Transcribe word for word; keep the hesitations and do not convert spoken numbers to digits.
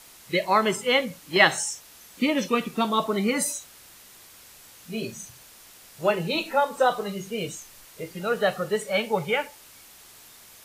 The arm is in. Yes. Peter is going to come up on his knees. When he comes up on his knees, if you notice that from this angle here,